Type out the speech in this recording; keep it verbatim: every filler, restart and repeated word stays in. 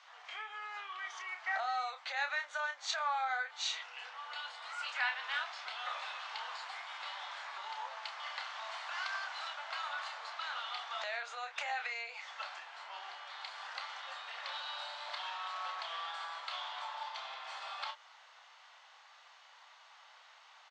Oh, Kevin's on charge. Is he driving now? There's little Kevy.